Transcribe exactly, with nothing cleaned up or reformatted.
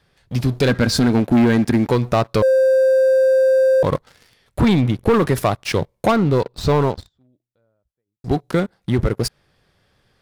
di tutte le persone con cui io entro in contatto. Quindi quello che faccio quando sono su Facebook, io per questo